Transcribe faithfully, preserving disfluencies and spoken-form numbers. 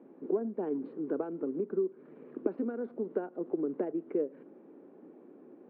cinquanta anys davant del micro, passem ara a escoltar el comentari que